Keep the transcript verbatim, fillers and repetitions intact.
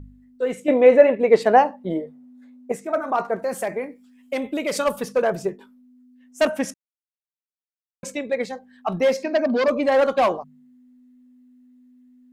तो इसकी major implication है ये। इसके बाद हम बात करते हैं second implication of fiscal deficit. Sir fiscal की इंप्लीकेशन, अब देश के अंदर अगर बोरो की जाएगा तो क्या होगा,